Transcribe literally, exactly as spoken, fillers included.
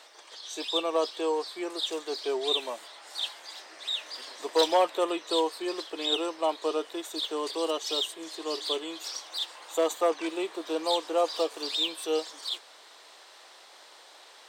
și până la Teofil cel de pe urmă. După moartea lui Teofil, prin râvna împărătesei Teodora și a Sfinților Părinți, s-a stabilit de nou dreapta credință